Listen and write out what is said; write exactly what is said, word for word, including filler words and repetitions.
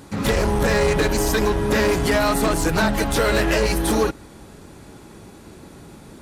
Getting paid every single day, yeah, I was hustling, I could turn an eighth to a